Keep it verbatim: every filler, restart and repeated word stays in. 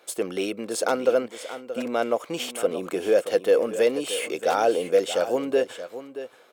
aus dem Leben des anderen, die man noch nicht von ihm gehört hätte, und wenn ich, egal in welcher Runde,